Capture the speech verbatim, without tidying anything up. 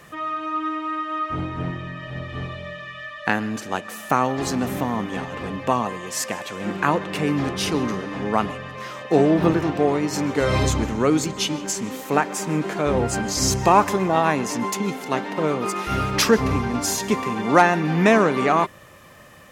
And like fowls in a farmyard when barley is scattering, out came the children running. All the little boys and girls with rosy cheeks and flaxen curls and sparkling eyes and teeth like pearls, tripping and skipping, ran merrily after.